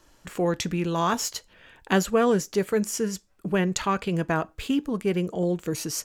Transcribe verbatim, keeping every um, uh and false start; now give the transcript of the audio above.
for to be lost, as well as differences when talking about people getting old versus